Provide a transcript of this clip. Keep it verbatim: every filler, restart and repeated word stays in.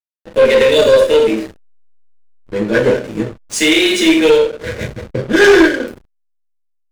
Porque tengo dos totis. Me engañas, tío. Sí, chico.